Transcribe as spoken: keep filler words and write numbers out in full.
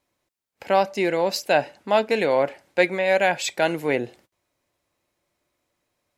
Prátaí rósta, mac go leor, beidh mé ar ais gan bhfuil.